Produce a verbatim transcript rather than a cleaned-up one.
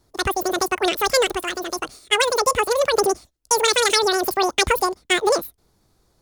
If I post these things on Facebook or not, so I tend not to post a lot of things on Facebook. Uh, one of the things I did post, and it was important thing to me, is when I found out how to use your name is free, I posted uh, the news.